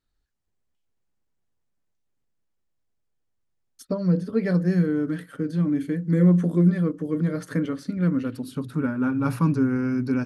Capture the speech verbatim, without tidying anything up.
Ça, on m'a dit de regarder euh, mercredi, en effet. Mais moi, pour revenir, pour revenir à Stranger Things, là, moi, j'attends surtout la, la, la fin de, de la